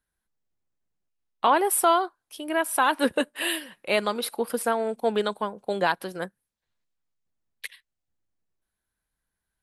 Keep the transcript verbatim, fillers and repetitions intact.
Olha só, que engraçado. É, nomes curtos não combinam com, com gatos, né?